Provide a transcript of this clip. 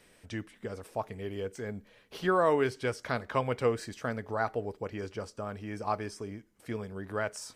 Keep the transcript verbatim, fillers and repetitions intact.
Duped, you guys are fucking idiots. And Hiro is just kind of comatose. He's trying to grapple with what he has just done. He is obviously feeling regrets